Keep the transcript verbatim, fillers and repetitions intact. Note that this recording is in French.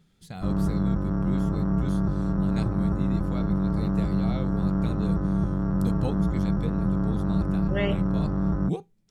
Ça observe un peu plus ou être plus en harmonie des fois avec notre intérieur ou en temps de, de pause que j'appelle, de pause mentale. Ouais. Peu importe. Oups!